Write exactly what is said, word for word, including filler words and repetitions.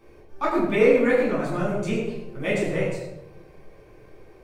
I could barely recognise my own dick. Imagine that.